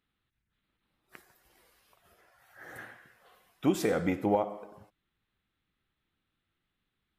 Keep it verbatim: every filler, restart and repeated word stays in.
Tu sei abituato...